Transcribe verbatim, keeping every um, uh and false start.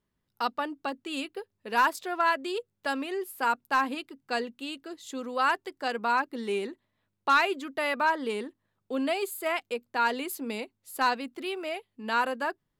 अपन पतिक राष्ट्रवादी तमिल साप्ताहिक कल्कीक शुरुआत करबाक लेल पाइ जुटयबा लेल उन्नैस सए एकतालिस मे सावित्रीमे नारदक